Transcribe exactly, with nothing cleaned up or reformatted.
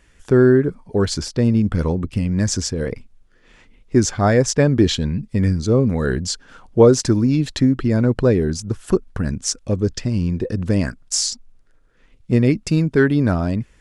third or sustaining pedal became necessary. His highest ambition, in his own words, was to leave to piano players the footprints of attained advance. In eighteen thirty-nine,